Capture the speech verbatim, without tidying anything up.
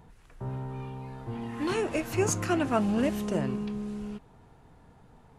No, it feels kind of unlived in.